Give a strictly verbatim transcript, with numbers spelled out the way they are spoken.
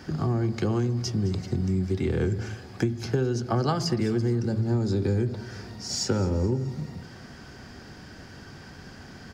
are going to make a new video because our last video was made eleven hours ago, so